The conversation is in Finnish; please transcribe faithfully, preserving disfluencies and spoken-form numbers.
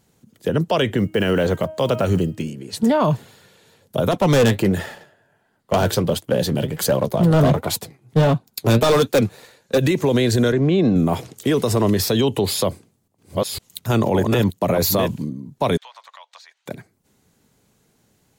Tiedän parikymppinen yleisö katsoo tätä hyvin tiiviisti. Joo. Taitaapa meidänkin kahdeksantoista vuotias esimerkiksi seurataan no, tarkasti. Joo. Täällä on nyt diplomi-insinööri Minna Ilta-Sanomissa jutussa. Hän oli temppareissa pari tuotantokautta sitten.